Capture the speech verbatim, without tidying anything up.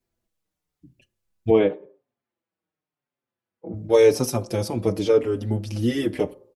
Ouais. Ouais, ça c'est intéressant. Bah, déjà le- l'immobilier et puis après.